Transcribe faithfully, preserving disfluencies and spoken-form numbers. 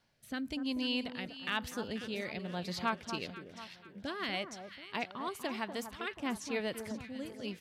something you need, I'm absolutely here and would love to talk to you. But I also have this podcast here that's completely